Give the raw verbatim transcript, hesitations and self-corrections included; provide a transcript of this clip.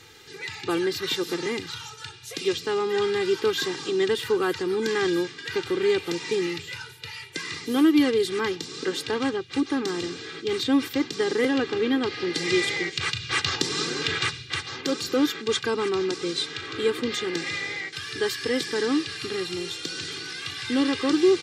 Val més això que res. Jo estava molt neguitosa i m'he desfogat amb un nano que corria pel Pinus. No l'havia vist mai, però estava de puta mare i ens hem fet darrere la cabina del polsadiscos. Tots dos buscàvem el mateix i ha funcionat. Després, però, res més. No recordo